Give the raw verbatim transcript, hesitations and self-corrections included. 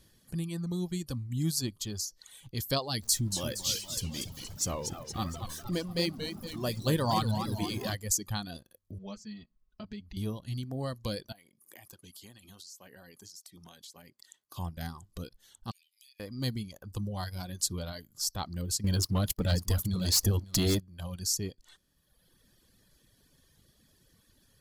in the movie, the music just, it felt like too much to me. So I don't know. I mean, maybe like later on in the movie, I guess it kind of wasn't a big deal anymore. But like at the beginning, it was just like, all right, this is too much. Like, calm down. But um, maybe the more I got into it, I stopped noticing it as much. But I definitely still did notice it.